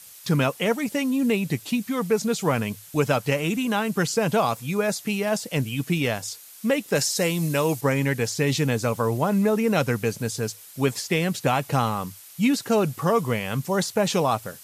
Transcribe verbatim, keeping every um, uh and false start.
to mail everything you need to keep your business running with up to eighty-nine percent off U S P S and U P S. Make the same no-brainer decision as over one million other businesses with Stamps dot com. Use code PROGRAM for a special offer.